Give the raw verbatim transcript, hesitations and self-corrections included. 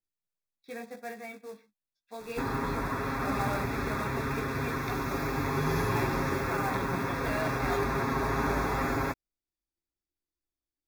que vai ser, por exemplo, foguete de